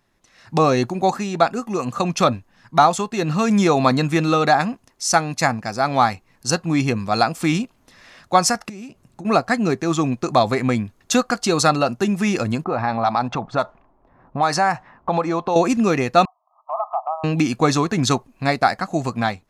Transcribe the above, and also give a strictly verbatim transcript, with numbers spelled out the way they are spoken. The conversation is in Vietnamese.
Bởi cũng có khi bạn ước lượng không chuẩn, báo số tiền hơi nhiều mà nhân viên lơ đãng, xăng tràn cả ra ngoài, rất nguy hiểm và lãng phí. Quan sát kỹ cũng là cách người tiêu dùng tự bảo vệ mình trước các chiêu gian lận tinh vi ở những cửa hàng làm ăn chộp giật. Ngoài ra, còn một yếu tố ít người để tâm, đó là khả năng bị quấy rối tình dục ngay tại các khu vực này.